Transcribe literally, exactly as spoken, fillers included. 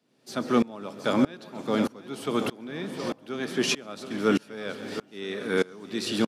Simplement leur permettre, encore une fois, de se retourner, de réfléchir à ce qu'ils veulent faire et euh, aux décisions